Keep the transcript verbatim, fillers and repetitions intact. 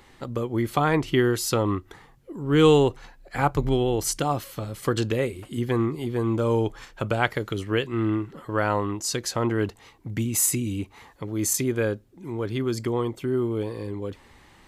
But we find here some real applicable stuff uh, for today, even even though Habakkuk was written around six hundred B C. We see that what he was going through and what